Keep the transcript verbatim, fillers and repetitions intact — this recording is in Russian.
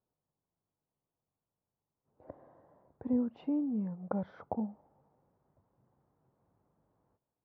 приучение к горшку